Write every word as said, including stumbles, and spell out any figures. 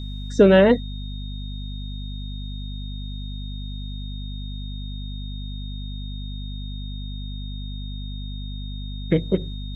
Isso, né?